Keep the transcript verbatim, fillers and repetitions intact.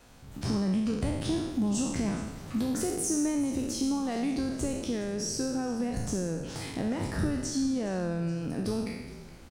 pour la ludothèque. Bonjour Claire. Donc cette semaine, effectivement, la ludothèque sera ouverte mercredi, euh, donc